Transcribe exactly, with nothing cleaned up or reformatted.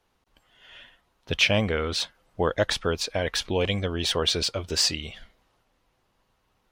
The Changos were experts at exploiting the resources of the sea.